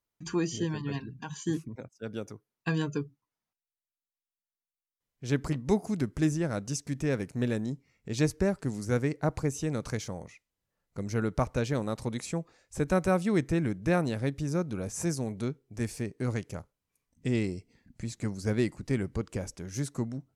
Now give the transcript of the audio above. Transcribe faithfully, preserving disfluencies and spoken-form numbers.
Toi aussi, Emmanuel. Merci. Merci, à bientôt. À bientôt. J'ai pris beaucoup de plaisir à discuter avec Mélanie et j'espère que vous avez apprécié notre échange. Comme je le partageais en introduction, cette interview était le dernier épisode de la saison deux d'Effet Eureka. Et puisque vous avez écouté le podcast jusqu'au bout,